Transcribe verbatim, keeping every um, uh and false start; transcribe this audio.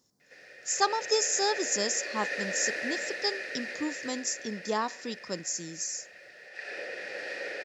Some of these services have been significant improvements in their frequencies.